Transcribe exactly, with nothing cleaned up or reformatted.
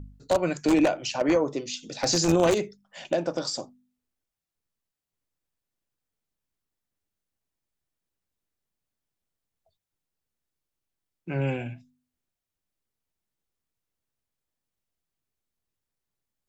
بتضطر انك تقول لا مش هبيعه وتمشي، بتحسس ان هو ايه، لا انت تخسر. امم